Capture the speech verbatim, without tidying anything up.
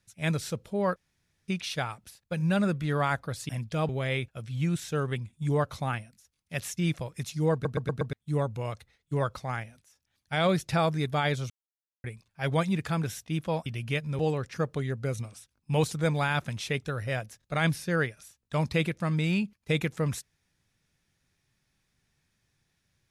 and the support boutique shops, but none of the bureaucracy and double way of you serving your clients. At Stifel, it's your your book, your clients. I always tell the advisors, I want you to come to Stifel to get in the double or triple your business. Most of them laugh and shake their heads, but I'm serious. Don't take it from me. Take it from